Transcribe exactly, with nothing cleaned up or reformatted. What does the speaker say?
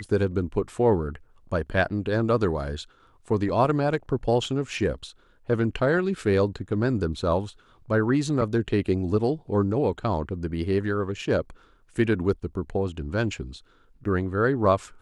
that have been put forward, by patent and otherwise, for the automatic propulsion of ships have entirely failed to commend themselves by reason of their taking little or no account of the behavior of a ship fitted with the proposed inventions during very rough,